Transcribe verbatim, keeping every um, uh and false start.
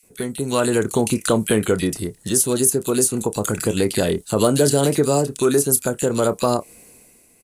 Painting वाले लड़कों की कंप्लेंट कर दी थी, जिस वजह से पुलिस उनको पकड़ कर लेके आई। अब अंदर जाने के बाद पुलिस इंस्पेक्टर मरप्पा